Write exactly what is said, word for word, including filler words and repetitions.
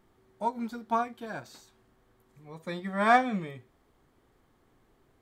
Welcome to the podcast. Well, thank you for having me.